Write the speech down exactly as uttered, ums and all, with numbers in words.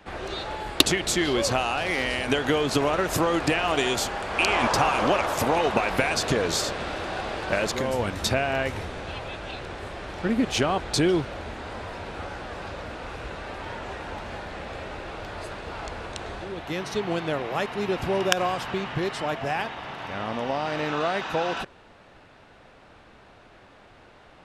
two two is high, and there goes the runner. Throw down is in time. What a throw by Vasquez. As go and tag. Pretty good jump too. Against him when they're likely to throw that off-speed pitch like that. Down the line in right, Cole.